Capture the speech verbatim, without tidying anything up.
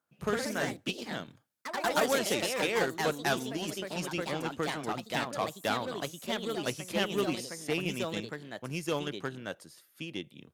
person that beat him. I, I wouldn't say scared, but at least he's the only person where he can't talk down on. Like he can't really, like he can't really say anything when he's the only person that's defeated you.